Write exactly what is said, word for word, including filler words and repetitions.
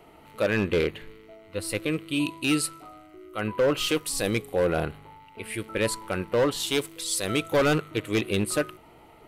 current date. The second key is Control Shift semicolon. If you press Control Shift semicolon, it will insert